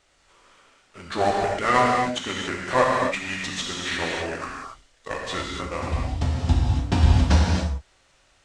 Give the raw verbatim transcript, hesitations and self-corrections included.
and drop it down. It's going to get cut, which means it's going to show here. That's it for now.